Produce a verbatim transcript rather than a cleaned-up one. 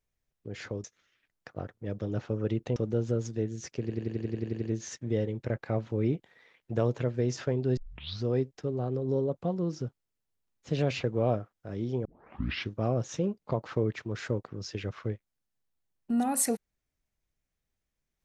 no show. Claro, minha banda favorita em todas as vezes que eles vierem pra cá, vou ir. Da outra vez foi em dois mil e dezoito, lá no Lollapalooza. Você já chegou a- aí em um festival assim? Qual que foi o último show que você já foi? Nossa, eu